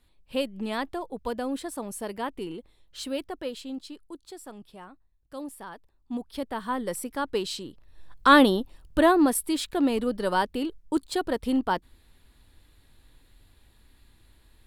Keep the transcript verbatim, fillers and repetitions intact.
हे ज्ञात उपदंश संसर्गातील श्वेतपेशींची उच्च संख्या कंसात मुख्यतहा लसिका पेशी आणि प्रमस्तिष्कमेरू द्रवातील उच्च प्रथिनपातळ